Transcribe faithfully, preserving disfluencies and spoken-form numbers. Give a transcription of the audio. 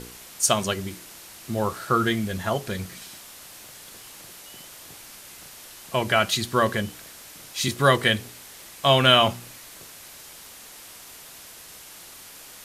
sounds like it'd be more hurting than helping. Oh god, she's broken. She's broken. Oh no.